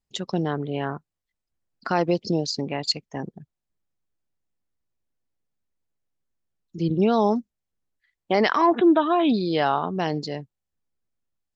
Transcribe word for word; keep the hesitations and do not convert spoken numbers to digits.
Çok önemli ya. Kaybetmiyorsun gerçekten de. Dinliyorum. Yani altın daha iyi ya bence.